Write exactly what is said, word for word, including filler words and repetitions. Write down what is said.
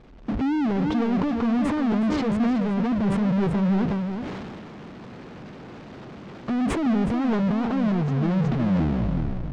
लड़कियों को कौन सा लंच में ज़्यादा पसंद होता है? आंसर होगा लंबा और मजबूत।